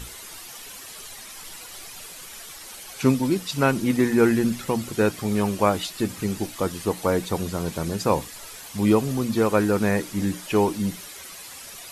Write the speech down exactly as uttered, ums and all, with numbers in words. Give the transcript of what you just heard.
중국이 지난 일일 열린 트럼프 대통령과 시진핑 국가주석과의 정상회담에서 무역 문제와 관련해 일조